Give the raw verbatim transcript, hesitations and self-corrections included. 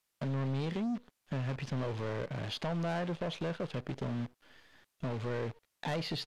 een normering? Uh, heb je het dan over uh, standaarden vastleggen? Of heb je het dan over eisen